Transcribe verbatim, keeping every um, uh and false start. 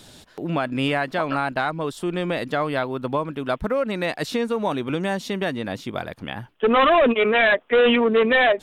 ဥမာနေရာကြောင့်လားဒါမှမဟုတ်ဆွေးနွေးမဲ့အကြောင်းအရာကိုသဘောမတူလားဖရိုးအနေနဲ့အရှင်းဆုံးပေါ့လေဘယ်လိုများရှင်းပြနေတာရှိပါလဲခင်ဗျာကျွန်တော်တို့အနေနဲ့ ကေ ယူ အနေနဲ့